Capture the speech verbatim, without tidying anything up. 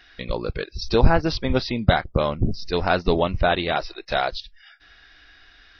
sphingolipid. Still has the sphingosine backbone, still has the one fatty acid attached,